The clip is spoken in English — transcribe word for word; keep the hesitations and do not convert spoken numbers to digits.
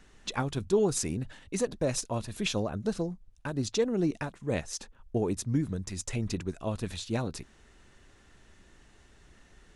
Out-of-door scene is at best artificial and little, and is generally at rest, or its movement is tainted with artificiality.